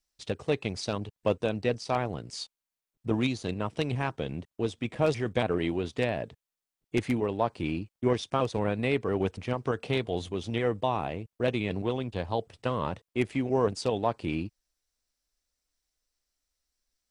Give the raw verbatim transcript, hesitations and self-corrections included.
a clicking sound, but then dead silence. The reason nothing happened was because your battery was dead. If you were lucky, your spouse or a neighbor with jumper cables was nearby, ready and willing to help. If you weren't so lucky,